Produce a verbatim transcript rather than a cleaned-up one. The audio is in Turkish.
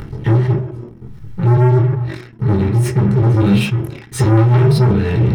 Böyle bir sıkıntımız var. Senin var mısın böyle?